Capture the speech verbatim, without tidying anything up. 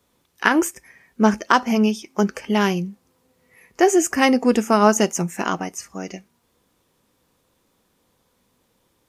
Angst macht abhängig und klein. Das ist keine gute Voraussetzung für Arbeitsfreude.